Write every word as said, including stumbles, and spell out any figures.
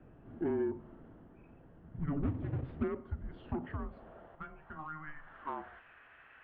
uh, you know, once you can step to these structures, then you can really uh,